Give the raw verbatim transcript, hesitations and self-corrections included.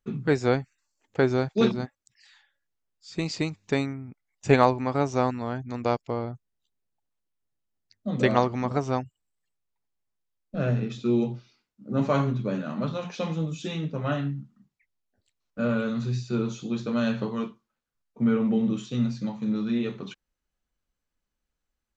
Pois é, pois é, pois é. Sim, sim, tem, tem alguma razão, não é? Não dá para. Não Tem dá, alguma não. razão. É, isto não faz muito bem, não. Mas nós gostamos um docinho também. Ah, não sei se, se o Luís também é a favor de comer um bom docinho assim ao fim do dia para